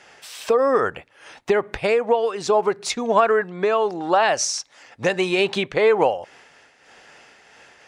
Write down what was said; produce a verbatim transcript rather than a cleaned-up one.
Third, their payroll is over two hundred mil less than the Yankee payroll.